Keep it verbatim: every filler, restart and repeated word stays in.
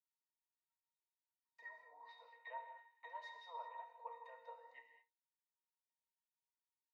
Té un gust delicat gràcies a la gran qualitat de la llet.